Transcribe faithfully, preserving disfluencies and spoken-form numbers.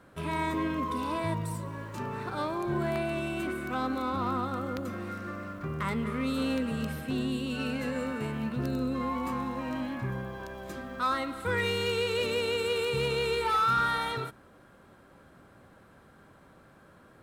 Can get away from all and really feel in bloom. I'm free.